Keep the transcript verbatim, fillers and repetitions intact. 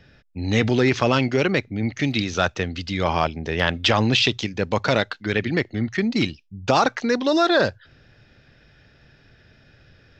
Nebula'yı falan görmek mümkün değil zaten video halinde. Yani canlı şekilde bakarak görebilmek mümkün değil. Dark nebulaları